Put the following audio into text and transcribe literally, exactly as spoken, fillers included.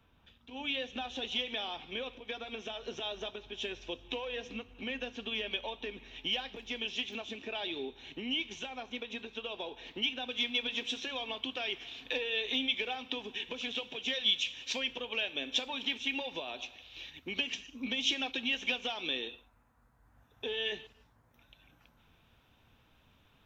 Tu jest nasza ziemia, my odpowiadamy za, za, za bezpieczeństwo. To jest, my decydujemy o tym, jak będziemy żyć w naszym kraju. Nikt za nas nie będzie decydował, nikt nam będzie, nie będzie przesyłał nam tutaj e, imigrantów, bo się chcą podzielić swoim problemem. Trzeba ich nie przyjmować. My, my się na to nie zgadzamy. E,